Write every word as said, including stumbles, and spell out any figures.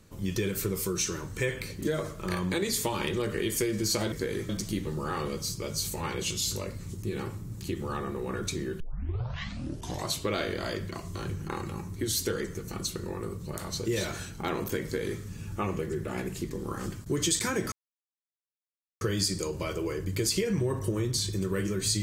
You did it for the first round pick. Yeah, um, and he's fine. Like, if they decide they to keep him around, that's that's fine. It's just like, you know, keep him around on a one or two year cost. But I, I, I, I don't know. He was their eighth defenseman going to the playoffs. I yeah, just, I don't think they, I don't think they're dying to keep him around. Which is kind of crazy, though, by the way, because he had more points in the regular season